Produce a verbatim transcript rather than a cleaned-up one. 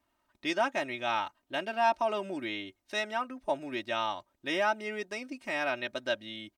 ဒေသခံတွေကလန်တရာဖောက်လုပ်မှုတွေဆယ်မြောင်းတူးဖော်မှုတွေကြောင့်လေယာမြေတွေသိမ်းဆည်းခံရတာနဲ့ပတ်သက်ပြီး